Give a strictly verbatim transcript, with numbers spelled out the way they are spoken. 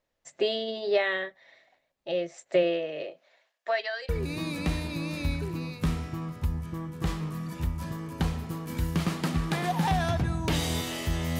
Pastilla, este, pues yo dir